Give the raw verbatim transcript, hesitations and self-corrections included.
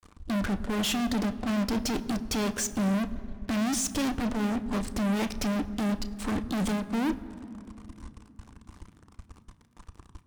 in proportion to the quantity it takes in and is capable of directing it for either good